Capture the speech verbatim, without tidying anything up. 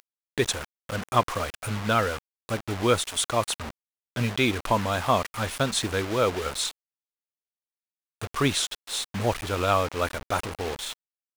bitter and upright and narrow, like the worst of Scotsmen, and indeed, upon my heart, I fancy they were worse. The priest snorted aloud like a battle-horse,